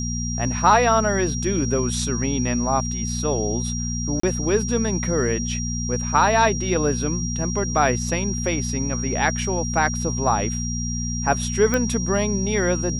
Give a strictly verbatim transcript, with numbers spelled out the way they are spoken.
And high honor is due those serene and lofty souls who with wisdom and courage, with high idealism tempered by sane facing of the actual facts of life, have striven to bring nearer the